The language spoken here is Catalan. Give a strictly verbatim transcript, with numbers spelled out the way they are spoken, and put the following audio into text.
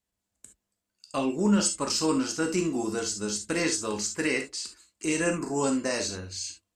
Algunes persones detingudes després dels trets eren ruandeses.